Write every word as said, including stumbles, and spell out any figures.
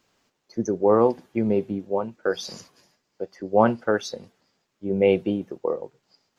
To the world you may be one person, but to one person you may be the world.